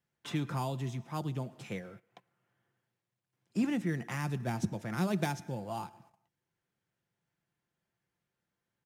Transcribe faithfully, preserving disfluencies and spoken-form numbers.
two colleges, you probably don't care. Even if you're an avid basketball fan, I like basketball a lot.